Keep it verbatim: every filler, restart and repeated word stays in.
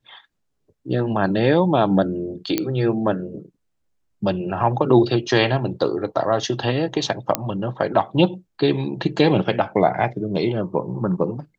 Nhưng mà nếu mà mình kiểu như mình mình không có đu theo trend á, mình tự ra tạo ra xu thế, cái sản phẩm mình nó phải độc nhất, cái thiết kế mình phải độc lạ, thì tôi nghĩ là vẫn mình vẫn